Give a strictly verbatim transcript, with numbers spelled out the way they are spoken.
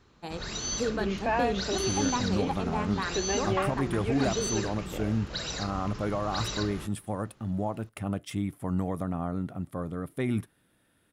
Thì mình phải tìm, giống như em đang nghĩ là em đang làm. I'll probably do a whole episode on it soon, and about our aspirations for it and what it can achieve for Northern Ireland and further afield.